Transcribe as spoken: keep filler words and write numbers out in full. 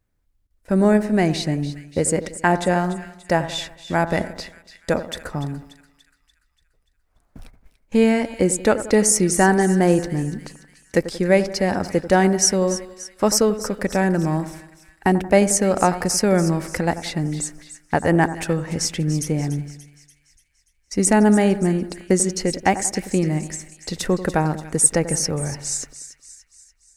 For more information, visit agile dash rabbit dot com. Here is Doctor Susanna Maidment, the curator of the dinosaur, fossil crocodilomorph, and basal archosauromorph collections at the Natural History Museum. Susanna Maidment visited Exeter Phoenix to talk about the Stegosaurus.